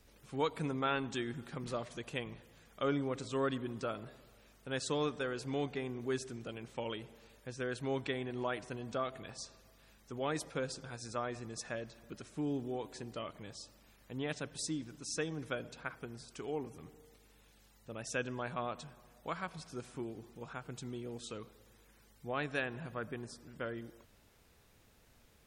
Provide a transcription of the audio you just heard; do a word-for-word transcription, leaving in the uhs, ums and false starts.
For what can the man do who comes after the king? Only what has already been done. Then I saw that there is more gain in wisdom than in folly, as there is more gain in light than in darkness. The wise person has his eyes in his head, but the fool walks in darkness. And yet I perceive that the same event happens to all of them. Then I said in my heart, what happens to the fool will happen to me also. Why then have I been very